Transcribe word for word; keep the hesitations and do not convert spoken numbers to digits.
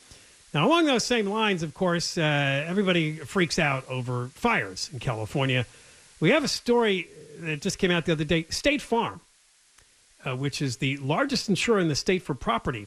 Now, along those same lines, of course, uh, everybody freaks out over fires in California. We have a story that just came out the other day. State Farm, uh, which is the largest insurer in the state for property,